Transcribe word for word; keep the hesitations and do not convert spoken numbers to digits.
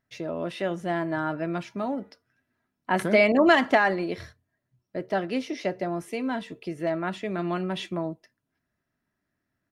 שאושר זה הנאה ומשמעות. אז כן. תהנו מהתהליך, ותרגישו שאתם עושים משהו, כי זה משהו עם המון משמעות.